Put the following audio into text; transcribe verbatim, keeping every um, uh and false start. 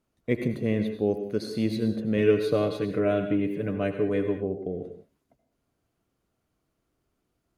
It contains both the seasoned tomato sauce and ground beef in a microwavable bowl.